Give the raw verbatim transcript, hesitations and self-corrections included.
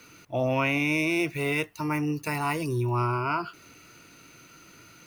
โอ๊ยเพชรทำไมมึงใจร้ายอย่างนี้วะ